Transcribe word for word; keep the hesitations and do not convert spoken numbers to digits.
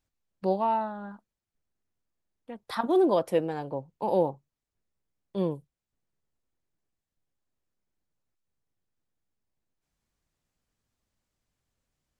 뭐가, 그냥 다 보는 것 같아, 웬만한 거. 어어. 응.